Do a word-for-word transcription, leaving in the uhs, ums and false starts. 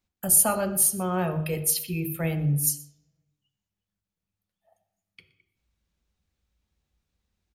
A sullen smile gets few friends.